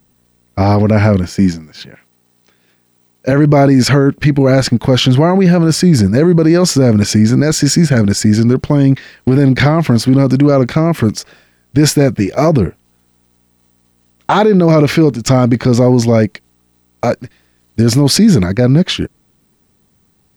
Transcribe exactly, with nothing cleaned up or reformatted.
Ah, uh, we're not having a season this year. Everybody's hurt. People are asking questions. Why aren't we having a season? Everybody else is having a season. The S E C's having a season. They're playing within conference. We don't have to do out of conference. This, that, the other. I didn't know how to feel at the time because I was like, I, there's no season. I got next year.